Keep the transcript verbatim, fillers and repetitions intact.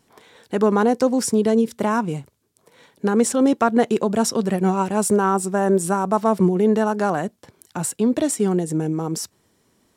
Nebo Manetovu Snídaní v trávě. Na mysl mi padne i obraz od Renoira s názvem Zábava v Moulin de la Galette a s impresionismem mám